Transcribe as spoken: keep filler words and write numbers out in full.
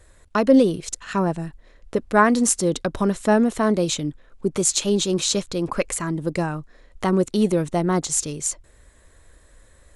I believed, however, that Brandon stood upon a firmer foundation with this changing, shifting quicksand of a girl than with either of their majesties.